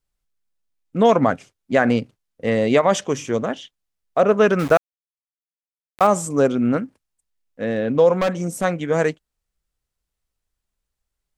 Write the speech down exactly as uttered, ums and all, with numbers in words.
normal. Yani e, yavaş koşuyorlar. Aralarında bazılarının e, normal insan gibi hareket